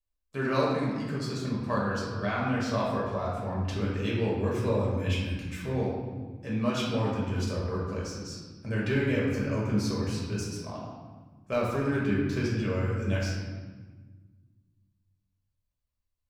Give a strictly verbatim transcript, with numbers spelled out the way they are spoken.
They're developing an ecosystem of partners around their software platform to enable workflow automation and control in much more than just our workplaces. And they're doing it with an open source business model. Without further ado, please enjoy the next